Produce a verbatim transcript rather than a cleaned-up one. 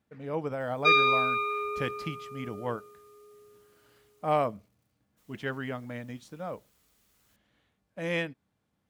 me over there, I later learned to teach me to work, um, which every young man needs to know. And